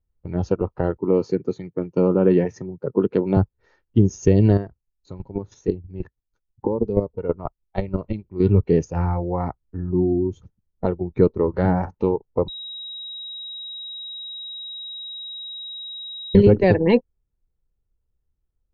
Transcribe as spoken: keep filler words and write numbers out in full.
Poner a hacer los cálculos, doscientos cincuenta dólares, ya hicimos un cálculo que una quincena son como seis mil Córdoba, pero no, ahí no incluir lo que es agua, luz, algún que otro gasto. Pues, El siempre que internet.